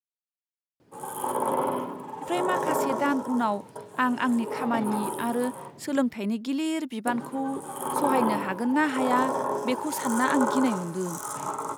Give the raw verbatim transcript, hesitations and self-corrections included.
फ्राय माखासे दान उनाव, आं आंनि खामानि आरो सोलोंथायनि गिलिर बिबानखौ सहायनो हागोन ना हाया बेखौ सान्ना आं गिनाय मोनदों।